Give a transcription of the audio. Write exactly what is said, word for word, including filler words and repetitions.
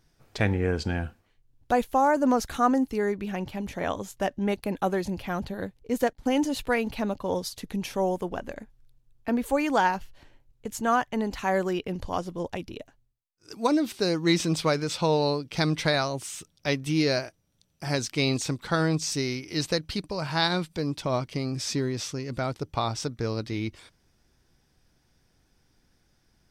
ten years now. By far the most common theory behind chemtrails that Mick and others encounter is that planes are spraying chemicals to control the weather. And before you laugh, it's not an entirely implausible idea. One of the reasons why this whole chemtrails idea has gained some currency is that people have been talking seriously about the possibility